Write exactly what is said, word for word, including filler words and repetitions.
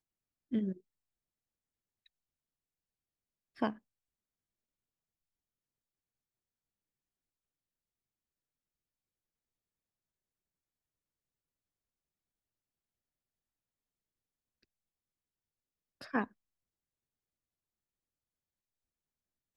อืมค่ะค่ะ